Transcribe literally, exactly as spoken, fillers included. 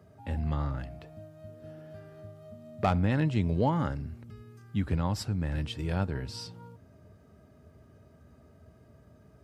and mind. By managing one, you can also manage the others.